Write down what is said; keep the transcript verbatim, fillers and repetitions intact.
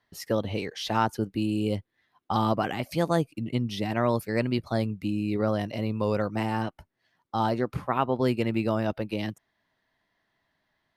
skill to hit your shots with B. Uh, but I feel like in, in general, if you're going to be playing B really on any mode or map, uh, you're probably going to be going up against